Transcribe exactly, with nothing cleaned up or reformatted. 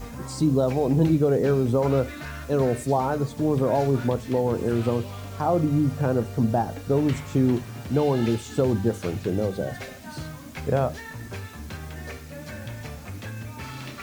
sea level, and then you go to Arizona and it'll fly. The scores are always much lower in Arizona. How do you kind of combat those two, knowing they're so different in those aspects? Yeah.